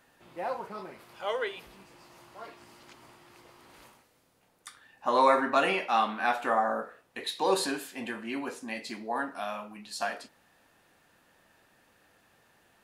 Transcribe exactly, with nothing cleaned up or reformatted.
Yeah, we're coming. Hurry. Hello, everybody. Um, after our explosive interview with Nancy Warren, uh, we decided to